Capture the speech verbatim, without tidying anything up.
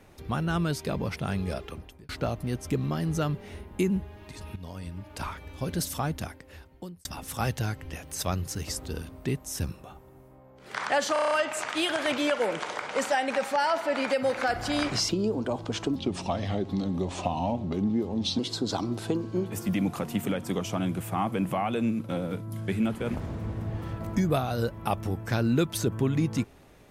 Mein Name ist Gabor Steingart und wir starten jetzt gemeinsam in diesen neuen Tag. Heute ist Freitag und zwar Freitag, der zwanzigsten Dezember. Herr Scholz, Ihre Regierung ist eine Gefahr für die Demokratie. Sie und auch bestimmte Freiheiten in Gefahr, wenn wir uns nicht zusammenfinden? Ist die Demokratie vielleicht sogar schon in Gefahr, wenn Wahlen äh, behindert werden? Überall Apokalypse, Politik.